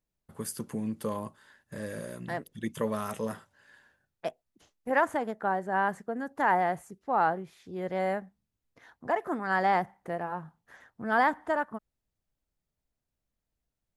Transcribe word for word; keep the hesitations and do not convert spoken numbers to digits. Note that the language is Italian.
a questo punto ehm, Eh, ritrovarla. eh, però sai che cosa? Secondo te si può riuscire, magari con una lettera, una lettera con